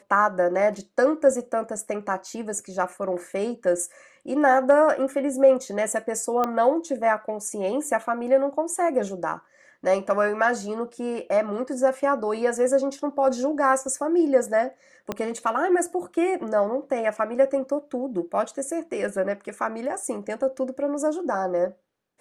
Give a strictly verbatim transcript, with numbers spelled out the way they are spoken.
esgotada, né, de tantas e tantas tentativas que já foram feitas e nada, infelizmente, né, se a pessoa não tiver a consciência, a família não consegue ajudar, né, então eu imagino que é muito desafiador e às vezes a gente não pode julgar essas famílias, né, porque a gente fala, ah, mas por quê? Não, não tem, a família tentou tudo, pode ter certeza, né, porque família é assim, tenta tudo pra nos ajudar, né.